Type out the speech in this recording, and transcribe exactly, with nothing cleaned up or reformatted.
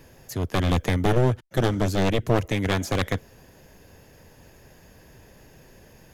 területén belül különböző reporting rendszereket